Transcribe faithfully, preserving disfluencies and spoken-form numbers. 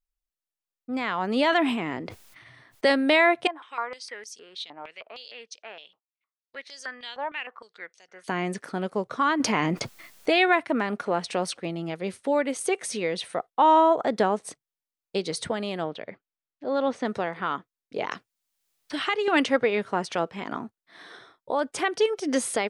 Now, on the other hand, the American Heart Association, or the A H A, which is another medical group that designs clinical content, they recommend cholesterol screening every four to six years for all adults ages twenty and older. A little simpler, huh? Yeah. So how do you interpret your cholesterol panel? Well, attempting to decipher